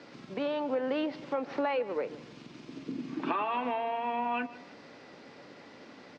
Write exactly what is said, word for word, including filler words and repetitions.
being released from slavery. Come on.